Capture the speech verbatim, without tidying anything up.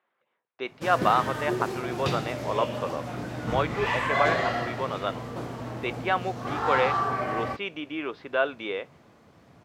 তেতিয়া বাহঁতে সাঁতুৰিব জানে অলপ চলপ, মইতো একেবাৰে সাঁতুৰিব নাজানো। তেতিয়া মোক কি কৰে, ৰছী দি দি ৰছীডাল দিয়ে,